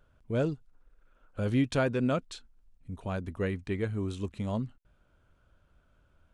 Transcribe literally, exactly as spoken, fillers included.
"Well, have you tied the knot?" inquired the grave digger, who was looking on.